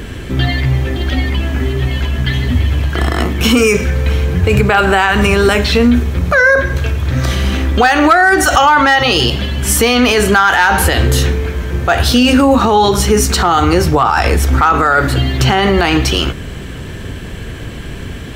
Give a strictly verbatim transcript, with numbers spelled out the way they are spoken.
Can you think about that in the election? Burp. When words are many, sin is not absent, but he who holds his tongue is wise. Proverbs ten nineteen.